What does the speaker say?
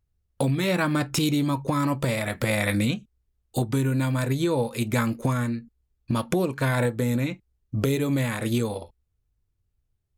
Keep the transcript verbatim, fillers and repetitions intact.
Omera matidi ma kwano pere pere ni obedo namba aryo I gang kwan, ma pol kare bene bedo me aryo.